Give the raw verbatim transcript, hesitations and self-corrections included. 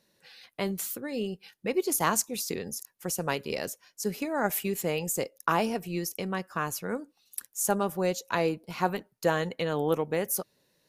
And three, maybe just ask your students for some ideas. So here are a few things that I have used in my classroom, some of which I haven't done in a little bit. So